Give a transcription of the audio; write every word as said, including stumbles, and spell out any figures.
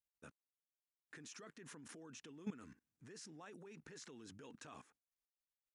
Constructed from forged aluminum, this lightweight pistol is built tough.